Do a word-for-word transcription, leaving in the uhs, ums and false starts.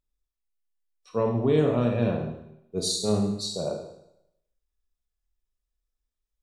"From where I am," the sun said.